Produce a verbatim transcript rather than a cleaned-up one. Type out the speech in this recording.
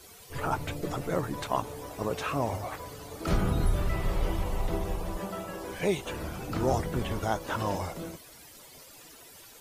trapped at the very top of a tower. Fate brought me to that tower.